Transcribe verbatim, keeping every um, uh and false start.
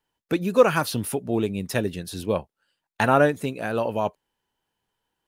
but you've got to have some footballing intelligence as well. And I don't think a lot of our